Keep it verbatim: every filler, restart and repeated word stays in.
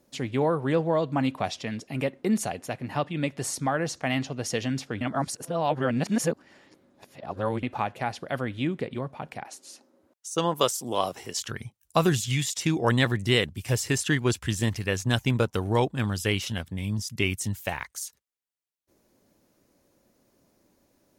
answer your real-world money questions and get insights that can help you make the smartest financial decisions for you. Failure Weekly Podcast, wherever you get your podcasts. Some of us love history. Others used to or never did because history was presented as nothing but the rote memorization of names, dates, and facts.